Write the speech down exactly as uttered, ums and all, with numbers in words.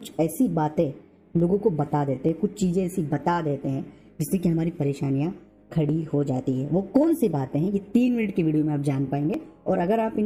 कुछ ऐसी बातें लोगों को बता देते हैं, कुछ चीज़ें ऐसी बता देते हैं जिससे कि हमारी परेशानियाँ खड़ी हो जाती है। वो कौन सी बातें हैं, ये तीन मिनट की वीडियो में आप जान पाएंगे। और अगर आप